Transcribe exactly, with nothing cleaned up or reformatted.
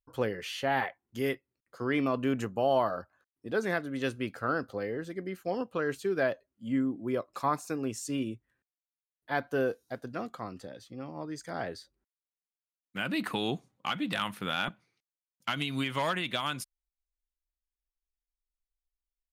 players, Shaq, get Kareem Abdul-Jabbar. It doesn't have to be just be current players. It could be former players too that you we constantly see at the at the dunk contest. You know, all these guys. That'd be cool. I'd be down for that. I mean, we've already gone